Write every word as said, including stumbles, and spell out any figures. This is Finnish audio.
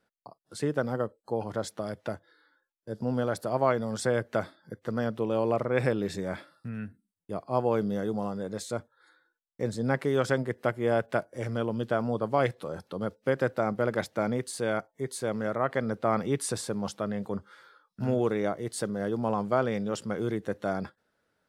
siitä näkökohdasta, että, että mun mielestä avain on se, että, että meidän tulee olla rehellisiä hmm. ja avoimia Jumalan edessä. Ensinnäkin jo senkin takia, että eihän meillä ole mitään muuta vaihtoehtoa. Me petetään pelkästään itseä, itseämme ja rakennetaan itse semmoista niin kuin muuria itsemme ja Jumalan väliin, jos me yritetään